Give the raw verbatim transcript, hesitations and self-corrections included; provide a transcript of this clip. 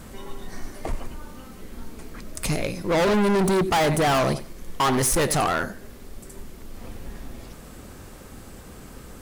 Okay, Rolling in the Deep by Adele on the sitar.